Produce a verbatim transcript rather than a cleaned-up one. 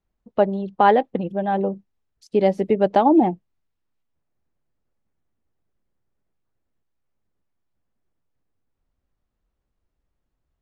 पनीर, पालक पनीर बना लो। उसकी रेसिपी बताऊं मैं?